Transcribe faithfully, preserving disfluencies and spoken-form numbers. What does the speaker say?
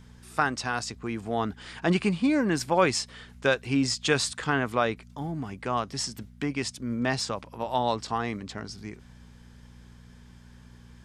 fantastic, we've won. And you can hear in his voice that he's just kind of like, oh my God, this is the biggest mess up of all time in terms of the